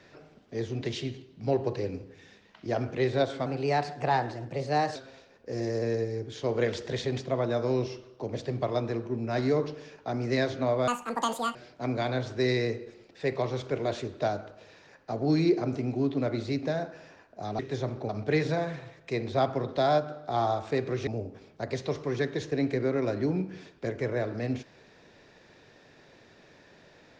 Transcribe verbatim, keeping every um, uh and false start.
És un teixit molt potent. Hi ha empreses familiars grans, empreses eh, sobre els tres-cents treballadors, com estem parlant del grup Naiox, amb idees noves, amb potència, amb ganes de fer coses per la ciutat. Avui hem tingut una visita a l'empresa que ens ha portat a fer projectes. Aquests projectes tenen que veure la llum perquè realment